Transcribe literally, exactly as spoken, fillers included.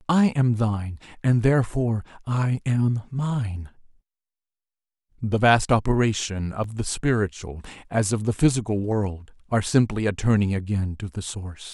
I am thine, and therefore I am mine. The vast operation of the spiritual, as of the physical world, are simply a turning again to the source.